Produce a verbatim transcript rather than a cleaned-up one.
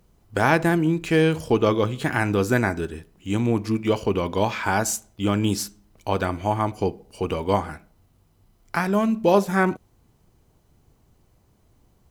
بعدم این که خودآگاهی که اندازه نداره، یه موجود یا خودآگاه هست یا نیست. آدم ها هم خب خودآگاهن. الان باز هم